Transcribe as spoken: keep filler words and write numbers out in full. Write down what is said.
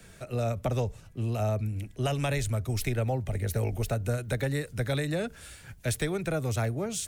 la, perdó, l'Alt Maresme, que us tira molt perquè esteu al costat de, de, Calle, de Calella. Esteu entre dos aigües,